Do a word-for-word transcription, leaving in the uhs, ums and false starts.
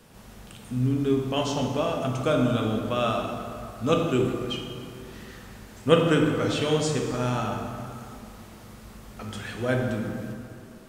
Nous ne pensons pas, en tout cas nous n'avons pas notre préoccupation. Notre préoccupation, ce n'est pas Abdoulaye Wade